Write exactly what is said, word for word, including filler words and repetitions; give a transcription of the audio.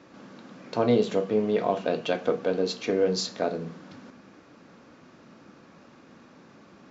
Tony is dropping me off at Jacob Ballas Children's Garden